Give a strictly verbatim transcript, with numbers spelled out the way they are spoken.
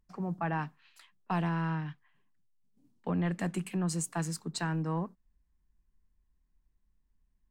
como para, para ponerte a ti que nos estás escuchando.